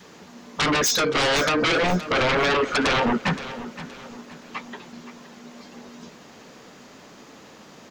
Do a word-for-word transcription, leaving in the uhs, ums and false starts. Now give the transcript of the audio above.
Understood by everybody, but I'm ready for that one.